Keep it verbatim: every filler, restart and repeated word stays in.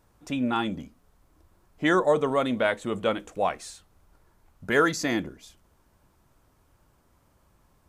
nineteen ninety. Here are the running backs who have done it twice. Barry Sanders,